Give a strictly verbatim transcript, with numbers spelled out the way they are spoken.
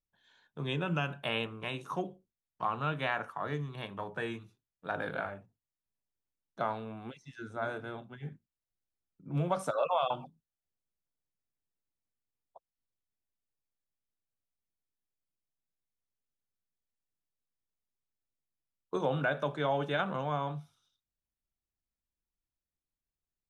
Tôi nghĩ nó nên èn ngay khúc bọn nó ra khỏi cái ngân hàng đầu tiên là được rồi. Còn mấy season sau thì tôi không biết. Muốn bắt sữa đúng không? Cuối cùng để Tokyo chết mà đúng không?